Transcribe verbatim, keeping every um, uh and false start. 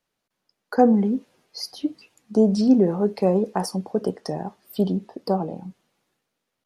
Comme lui, Stuck dédie le recueil à son protecteur, Philippe d'Orléans.